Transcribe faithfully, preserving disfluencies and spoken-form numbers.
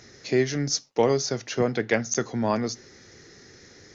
occasions, borders have turned against the Commandos.